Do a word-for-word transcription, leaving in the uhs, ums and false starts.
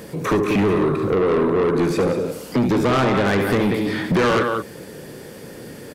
procured or, or designed, and I think there are